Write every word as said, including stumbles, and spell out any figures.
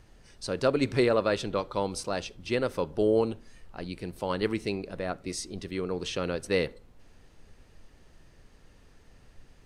So w p elevation dot com slash Jennifer Bourne. Uh, you can find everything about this interview and all the show notes there.